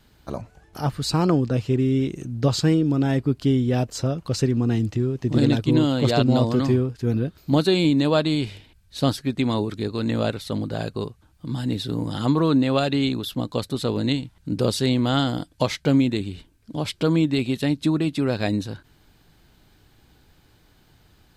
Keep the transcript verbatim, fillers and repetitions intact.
आफू सानो हुँदाखेरि दसैँ मनाएको केही याद छ? कसरी मनाइन्थ्यो त्यति बेलाको, कस्तो महत्त्व थियो त्यो भनेर? म चाहिँ नेवारी संस्कृतिमा हुर्केको नेवार समुदायको मानिस हुँ। हाम्रो नेवारी उसमा कस्तो छ भने दसैँमा अष्टमीदेखि अष्टमीदेखि चाहिँ चिउरै चिउरा खाइन्छ।